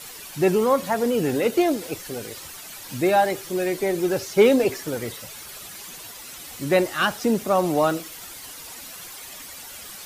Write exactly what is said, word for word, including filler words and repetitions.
They do not have any relative acceleration. They are accelerated with the same acceleration. Then as seen from one,